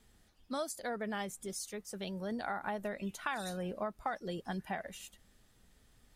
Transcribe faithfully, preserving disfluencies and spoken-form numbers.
Most urbanised districts of England are either entirely or partly unparished.